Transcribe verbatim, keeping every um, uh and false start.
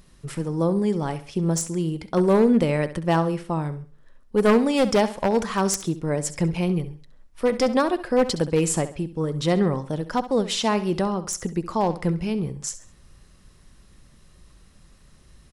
for the lonely life he must lead alone there at the Valley Farm, with only a deaf old housekeeper as a companion, for it did not occur to the Bayside people in general that a couple of shaggy dogs could be called companions.